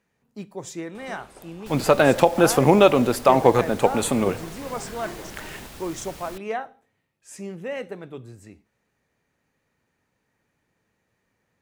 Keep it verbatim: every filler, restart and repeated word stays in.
Und es hat eine Topness von hundert und das Downcock hat eine Topness von null.